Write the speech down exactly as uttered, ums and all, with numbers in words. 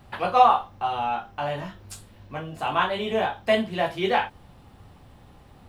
แล้วก็เอ่ออะไรนะมันสามารถไอ้นี่ด้วยเต้นพิลาทิสอ่ะ